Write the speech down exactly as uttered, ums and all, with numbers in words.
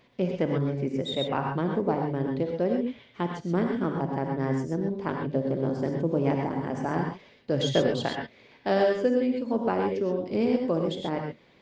احتمالاتی زشت بهمن رو برای مناطق داریم، حتما هموطنان عزیزمون تمهیدات لازم رو باید در نظر داشته باشن. ضمن اینکه خب برای جمعه بارش در